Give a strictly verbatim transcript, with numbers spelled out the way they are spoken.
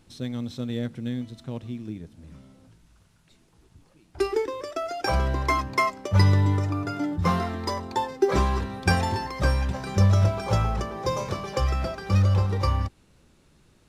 Sing on the Sunday afternoons. It's called He Leadeth Me.